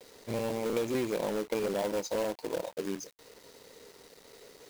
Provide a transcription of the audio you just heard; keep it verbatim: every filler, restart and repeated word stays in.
لذيذة، أو ممكن نلعبها سوا تبقى لذيذة.